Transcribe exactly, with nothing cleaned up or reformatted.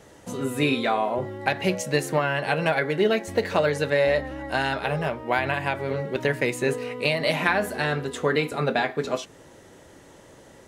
Z, y'all. I picked this one. I don't know. I really liked the colors of it. Um, I don't know. Why not have them with their faces? And it has um, the tour dates on the back, which I'll show